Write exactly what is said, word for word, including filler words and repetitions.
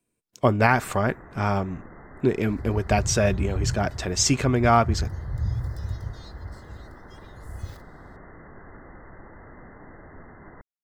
on that front. Um, and, and with that said, you know, he's got Tennessee coming up. He's got